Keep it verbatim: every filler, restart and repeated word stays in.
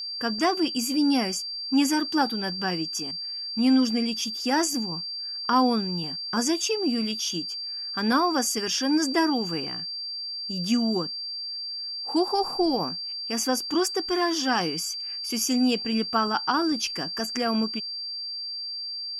Когда вы, извиняюсь, мне зарплату надбавите? Мне нужно лечить язву? А он мне: а зачем ее лечить? Она у вас совершенно здоровая. Идиот! Хо-хо-хо! Я с вас просто поражаюсь. Все сильнее прилипала Аллочка к костлявому плечу.